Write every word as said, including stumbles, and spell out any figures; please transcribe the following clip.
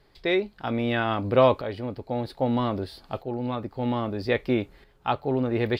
Tem a minha broca junto com os comandos, a coluna de comandos e aqui a coluna de revestimento.